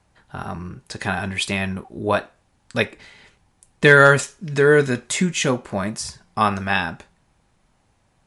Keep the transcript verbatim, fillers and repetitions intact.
um, to kind of understand what, like, there are there are the two choke points on the map,